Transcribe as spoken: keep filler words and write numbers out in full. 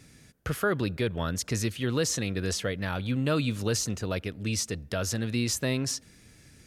preferably good ones, because if you're listening to this right now, you know you've listened to like at least a dozen of these things.